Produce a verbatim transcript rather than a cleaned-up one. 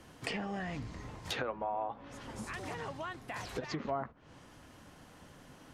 Killing. Hit them all. I'm gonna want that. That's too far.